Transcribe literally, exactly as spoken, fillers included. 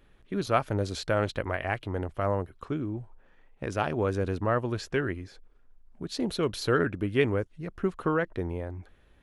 He was often as astonished at my acumen in following a clue as I was at his marvelous theories, which seemed so absurd to begin with, yet proved correct in the end.